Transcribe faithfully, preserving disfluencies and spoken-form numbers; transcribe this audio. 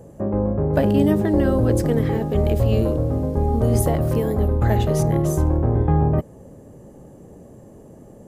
But you never know what's going to happen if you lose that feeling of preciousness.